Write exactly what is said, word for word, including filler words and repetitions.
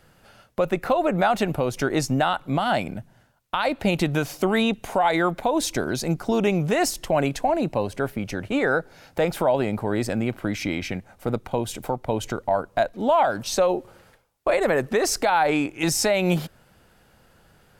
But the COVID mountain poster is not mine. I painted the three prior posters, including this twenty twenty poster featured here. Thanks for all the inquiries and the appreciation for the poster for poster art at large. So, wait a minute. This guy is saying